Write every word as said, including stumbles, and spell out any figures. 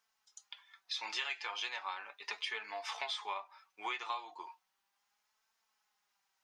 Son directeur général est actuellement François Ouédraogo.